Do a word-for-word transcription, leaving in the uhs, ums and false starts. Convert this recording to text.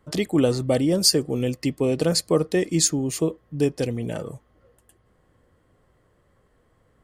Las matrículas varían según el tipo de transporte y su uso determinado.